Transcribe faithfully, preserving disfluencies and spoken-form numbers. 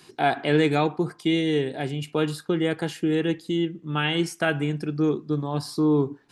Ah, é legal porque a gente pode escolher a cachoeira que mais está dentro do, do nosso